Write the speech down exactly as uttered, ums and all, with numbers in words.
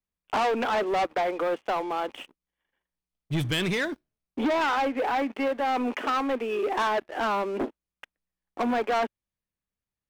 Oh, no, I love Bangor so much. You've been here? Yeah, I, I did um, comedy at, um, oh my gosh,